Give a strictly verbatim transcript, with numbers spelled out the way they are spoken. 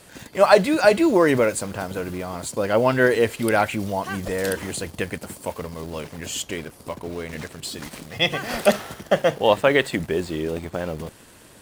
You know, I do I do worry about it sometimes, though, to be honest. Like, I wonder if you would actually want me there, if you're just like, Div, get the fuck out of my life and just stay the fuck away in a different city from me. Well, if I get too busy, like, if I end up